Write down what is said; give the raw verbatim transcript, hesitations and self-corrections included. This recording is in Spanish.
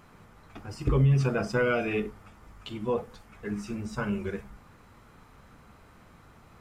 Así comienza la saga de Kvothe el Sin Sangre.